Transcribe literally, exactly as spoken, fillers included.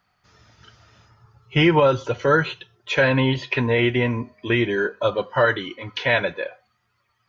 He was the first Chinese-Canadian leader of a party in Canada.